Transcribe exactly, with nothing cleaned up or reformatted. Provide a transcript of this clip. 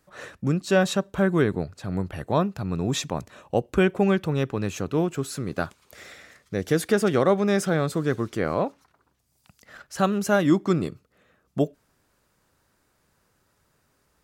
문자 샵 팔구일공, 장문 백 원, 단문 오십 원, 어플 콩을 통해 보내주셔도 좋습니다. 네, 계속해서 여러분의 사연 소개해 볼게요. 삼사육구 님, 목